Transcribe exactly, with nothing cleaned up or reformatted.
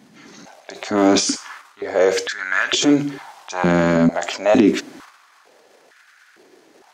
because you have to imagine the magnetic